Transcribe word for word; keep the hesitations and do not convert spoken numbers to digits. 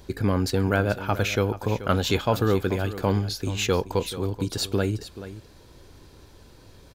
Commands in Revit have a shortcut, and as you hover over the icons, these shortcuts will be displayed.